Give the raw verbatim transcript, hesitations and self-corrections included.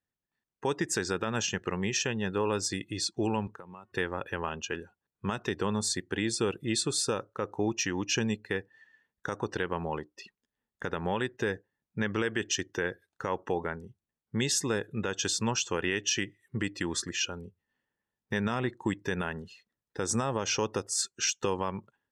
Poticaj za današnje promišljanje dolazi iz ulomka Matejeva evanđelja. Matej donosi prizor Isusa kako uči učenike kako treba moliti. Kada molite, ne blebječite kao pogani. Misle da će s mnoštvo riječi biti uslišani. Ne nalikujte na njih, ta zna vaš otac što vam